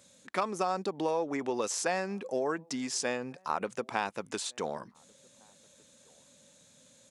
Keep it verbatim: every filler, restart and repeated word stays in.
comes on to blow, we will ascend or descend out of the path of the storm.